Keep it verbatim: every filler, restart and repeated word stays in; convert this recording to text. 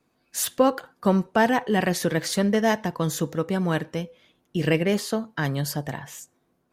Spock compara la resurrección de Data con su propia muerte y regreso años atrás.